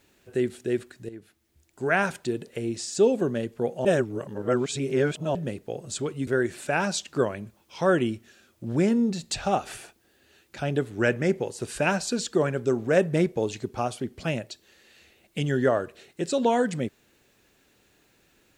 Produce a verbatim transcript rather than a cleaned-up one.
They've they've they've grafted a silver maple on a maple. So what you very fast growing, hardy, wind tough kind of red maple. It's the fastest growing of the red maples you could possibly plant in your yard. It's a large maple.